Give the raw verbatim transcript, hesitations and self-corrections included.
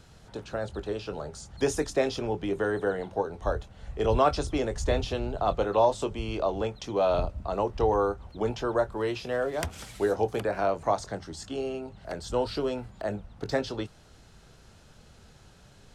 transportation links. This extension will be a very, very important part. It'll not just be an extension, uh, but it'll also be a link to a, an outdoor winter recreation area. We are hoping to have cross-country skiing and snowshoeing and potentially